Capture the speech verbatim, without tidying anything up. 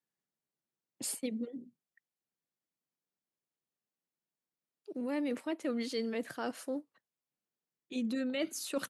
C'est bon. Ouais, mais pourquoi tu es obligé de mettre à fond? Et de mettre sur